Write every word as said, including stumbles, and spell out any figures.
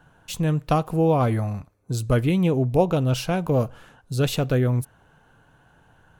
tak wołają: zbawienie u Boga naszego zasiadają.